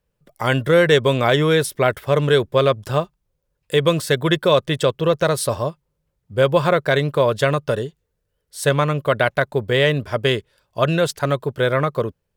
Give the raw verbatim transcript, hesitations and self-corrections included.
Android ଏବଂ iOS. ପ୍ଲାଟଫର୍ମରେ ଉପଲବ୍ଧ ଏବଂ ସେଗୁଡ଼ିକ ଅତି ଚତୁରତାର ସହ ବ୍ୟବହାରକାରୀଙ୍କ ଅଜାଣତରେ ସେମାନଙ୍କ ଡାଟାକୁ ବେଆଇନ ଭାବେ ଅନ୍ୟ ସ୍ଥାନକୁ ପ୍ରେରଣ କରୁ ।